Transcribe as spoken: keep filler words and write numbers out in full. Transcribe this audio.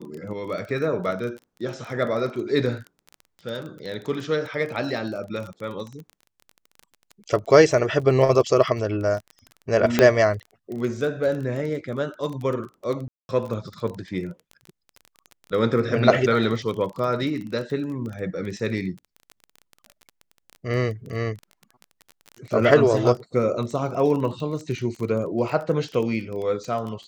هو بقى كده وبعدها يحصل حاجه بعدها تقول ايه ده، فاهم؟ يعني كل شويه حاجه تعلي على اللي قبلها، فاهم قصدي؟ طب كويس، انا بحب النوع ده بصراحة من ال... من الافلام و- يعني. وبالذات بقى النهايه كمان اكبر اكبر خضه هتتخض فيها. لو انت بتحب من ناحية. الافلام اللي مش متوقعه دي، ده فيلم هيبقى مثالي ليه. امم امم طب فلا حلو والله. انصحك انصحك اول ما نخلص تشوفه ده، وحتى مش طويل، هو ساعه ونص.